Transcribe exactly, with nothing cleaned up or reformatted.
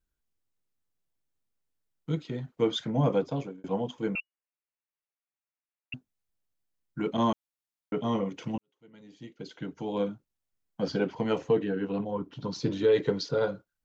OK. Ouais, parce que moi, Avatar, j'avais vraiment trouvé ma le un le un, heu, tout le monde l'a trouvé magnifique parce que pour, heu, bah, c'est la première fois qu'il y avait vraiment, heu, tout en C G I comme ça.